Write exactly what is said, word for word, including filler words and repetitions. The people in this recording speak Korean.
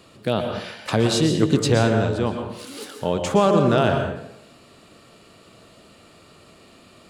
그러니까 다윗이 이렇게 제안을 하죠. 어, 초하룻날